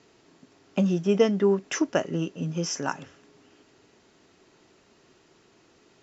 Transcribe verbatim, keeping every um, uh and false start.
and he didn't do too badly in his life.